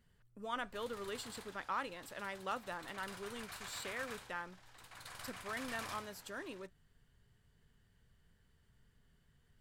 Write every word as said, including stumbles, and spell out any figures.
want to build a relationship with my audience, and I love them, and I'm willing to share with them to bring them on this journey with